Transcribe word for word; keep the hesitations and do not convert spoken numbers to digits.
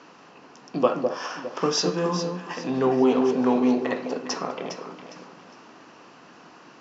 But Percival had no way of knowing at the time.